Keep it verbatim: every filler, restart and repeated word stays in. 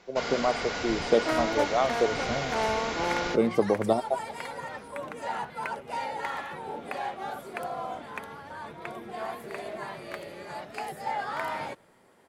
Uma temática que você acha mais legal, interessante, pra gente abordar?